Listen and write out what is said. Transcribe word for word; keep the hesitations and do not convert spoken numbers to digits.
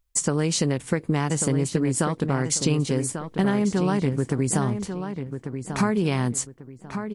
Installation at Frick Madison is the result of our exchanges, and I am delighted with the result. Party ads.